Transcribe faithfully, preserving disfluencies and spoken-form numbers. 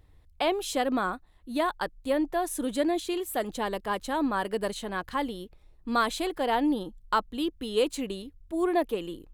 M Sharma या अत्यंत सृजनशील संचालकाच्या मार्गदर्शनाखाली माशेलकरांनी आपली पीएचडी पूर्ण केली.